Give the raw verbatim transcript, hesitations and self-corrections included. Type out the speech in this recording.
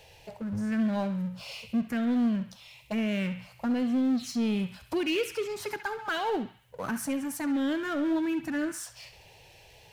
século dezenove. Então, é, quando a gente... Por isso que a gente fica tão mal. Assim, essa semana, um homem trans